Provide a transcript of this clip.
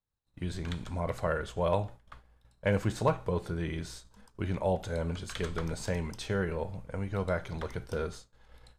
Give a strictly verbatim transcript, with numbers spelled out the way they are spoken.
using modifier as well. And if we select both of these, we can Alt M and just give them the same material. And we go back and look at this.